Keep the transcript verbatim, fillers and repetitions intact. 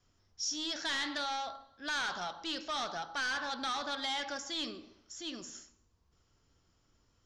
She had not before, but now like things.